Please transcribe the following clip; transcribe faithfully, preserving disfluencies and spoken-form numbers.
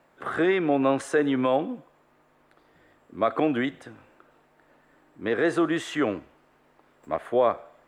Après mon enseignement, ma conduite, mes résolutions, ma foi